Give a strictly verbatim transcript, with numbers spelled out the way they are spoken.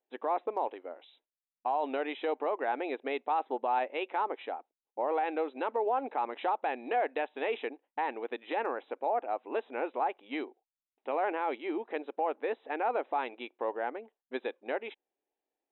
across the multiverse. All Nerdy Show programming is made possible by A Comic Shop, Orlando's number one comic shop and nerd destination, and with the generous support of listeners like you. To learn how you can support this and other fine geek programming, visit nerdy